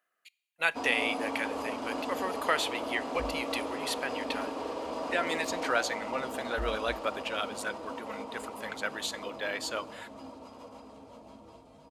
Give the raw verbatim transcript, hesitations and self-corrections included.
Not day, that kind of thing, but over the course of a year, what do you do? Where do you spend your time? Yeah, I mean, it's interesting, and one of the things I really like about the job is that we're doing different things every single day. So